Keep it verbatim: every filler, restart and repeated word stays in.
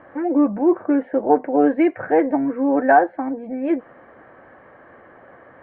Longue-Boucle se reposait près d'Enjolras, indigné.